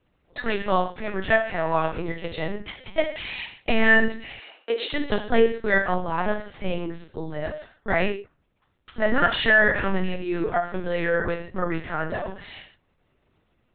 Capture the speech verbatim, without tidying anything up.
really small paper check catalog in your kitchen. And it's just a place where a lot of things live, right? And I'm not sure how many of you are familiar with Marie Kondo.